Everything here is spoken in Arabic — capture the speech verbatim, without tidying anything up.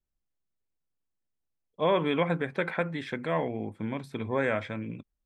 اه الواحد بيحتاج حد يشجعه في ممارسة الهواية عشان